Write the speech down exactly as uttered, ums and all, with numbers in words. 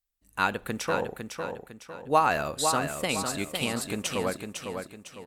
out of control, out of control, out of control. While, While some things you can't control, control, control, control.